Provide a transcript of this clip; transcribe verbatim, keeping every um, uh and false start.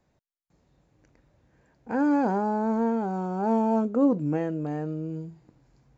a a a a good man man